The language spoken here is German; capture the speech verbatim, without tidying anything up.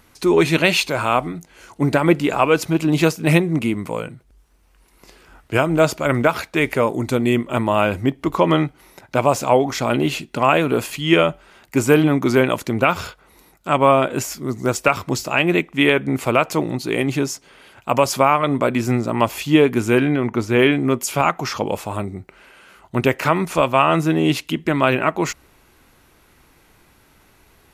historische Rechte haben und damit die Arbeitsmittel nicht aus den Händen geben wollen. Wir haben das bei einem Dachdeckerunternehmen einmal mitbekommen. Da war es augenscheinlich drei oder vier Gesellinnen und Gesellen auf dem Dach, aber es, das Dach musste eingedeckt werden, Verlattung und so ähnliches. Aber es waren bei diesen, sagen wir mal, vier Gesellinnen und Gesellen nur zwei Akkuschrauber vorhanden. Und der Kampf war wahnsinnig, gib mir mal den Akkuschrauber.